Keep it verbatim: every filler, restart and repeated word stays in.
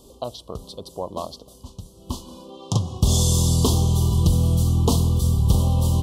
experts at Sport Mazda.